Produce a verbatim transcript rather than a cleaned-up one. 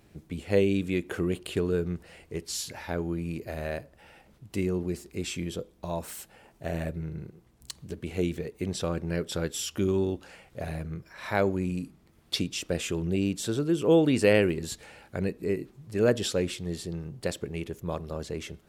behaviour, curriculum. It's how we uh, deal with issues of um, the behaviour inside and outside school, um, how we teach special needs. So, so there's all these areas, and it, it, the legislation is in desperate need of modernisation.